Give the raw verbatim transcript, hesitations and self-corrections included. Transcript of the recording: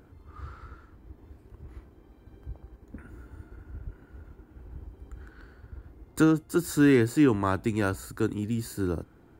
这这次也是有马丁亚斯跟伊利斯了。